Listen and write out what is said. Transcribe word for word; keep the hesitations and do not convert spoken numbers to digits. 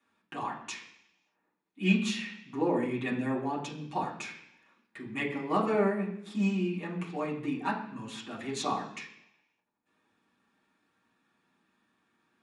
dart. Each gloried in their wanton part. To make a lover, he employed the utmost of his art.